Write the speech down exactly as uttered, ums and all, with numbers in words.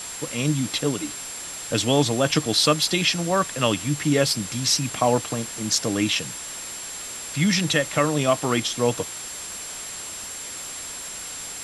and utility, as well as electrical substation work and all U P S and D C power plant installation. Fusion Tech currently operates throughout the